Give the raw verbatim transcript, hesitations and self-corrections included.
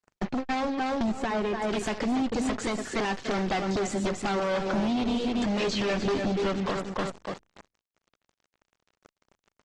Decided it's a community success platform that uses the power of community to measure and improve cost.